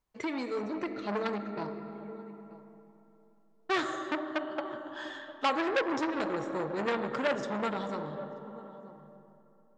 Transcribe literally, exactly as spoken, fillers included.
비타민은 선택 가능하니까. 나도 핸드폰 챙기려고 그랬어. 왜냐면 그래야지 전화를 하잖아.